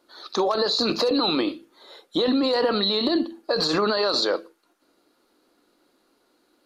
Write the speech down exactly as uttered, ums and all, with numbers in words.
Tuɣal-asen d tannumi, yal mi ara mlilen ad zlun ayaziḍ.